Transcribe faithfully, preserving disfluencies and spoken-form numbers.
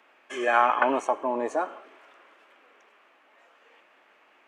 यहाँ आउन सक्नुहुनेछ।